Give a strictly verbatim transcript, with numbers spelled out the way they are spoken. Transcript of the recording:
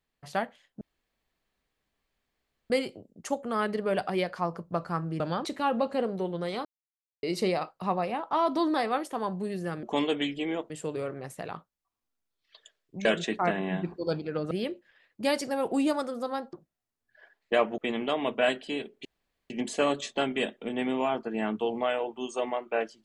başlar. Ve çok nadir böyle aya kalkıp bakan bir zaman. Çıkar bakarım dolunaya, e, şeye havaya. Aa dolunay varmış, tamam bu yüzden mi? Bu konuda bilgim yok. oluyorum mesela. Bu bir Gerçekten ya. farklılık olabilir o zaman diyeyim. Gerçekten böyle uyuyamadığım zaman Ya bu benim de ama belki bilimsel açıdan bir önemi vardır. Yani dolunay olduğu zaman belki